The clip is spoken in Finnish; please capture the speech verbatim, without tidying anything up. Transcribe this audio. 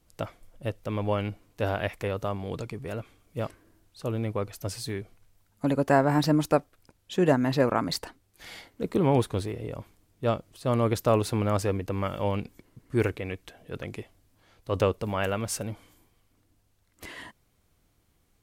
että, että mä voin tehdä ehkä jotain muutakin vielä. Ja se oli niin kuin oikeastaan se syy. Oliko tämä vähän semmoista sydämen seuraamista? No, kyllä mä uskon siihen, joo. Ja se on oikeastaan ollut semmoinen asia, mitä mä oon pyrkinyt jotenkin toteuttamaan elämässäni.